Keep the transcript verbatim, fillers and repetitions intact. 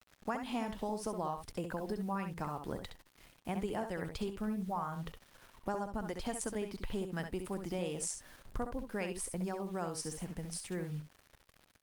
One hand holds aloft a golden wine goblet, and the other a tapering wand, while upon the tessellated pavement before the dais purple grapes and yellow roses have been strewn.